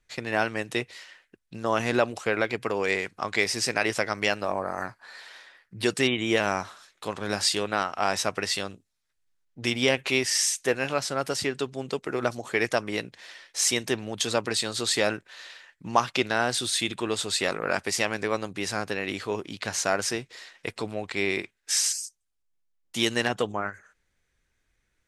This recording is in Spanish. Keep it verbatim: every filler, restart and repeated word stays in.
generalmente no es la mujer la que provee, aunque ese escenario está cambiando ahora, ¿verdad? Yo te diría con relación a, a esa presión, diría que es, tenés razón hasta cierto punto, pero las mujeres también sienten mucho esa presión social, más que nada de su círculo social, ¿verdad? Especialmente cuando empiezan a tener hijos y casarse, es como que s- tienden a tomar.